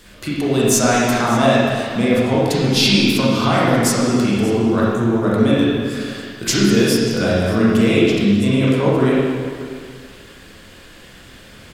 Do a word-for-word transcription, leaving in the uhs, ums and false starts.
People inside ComEd may have hoped to achieve from hiring some of the people who were, who were recommended. The truth is that I never engaged in any appropriate